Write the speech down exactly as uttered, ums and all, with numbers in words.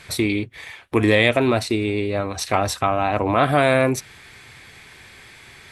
masih budidaya kan masih yang skala-skala rumahan,